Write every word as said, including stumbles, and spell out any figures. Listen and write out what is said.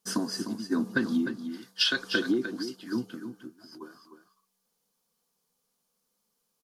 sens est divisé en paliers, chaque palier constituant un lot de pouvoir.